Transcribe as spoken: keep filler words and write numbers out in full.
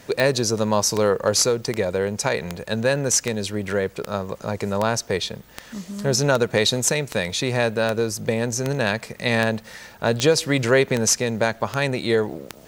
The edges of the muscle are, are sewed together and tightened, and then the skin is redraped, uh, like in the last patient. Mm-hmm. There's another patient, same thing. She had uh, those bands in the neck, and uh, just redraping the skin back behind the ear